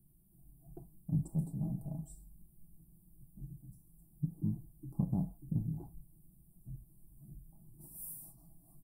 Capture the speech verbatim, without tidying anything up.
and twenty-nine pounds. Put that in there.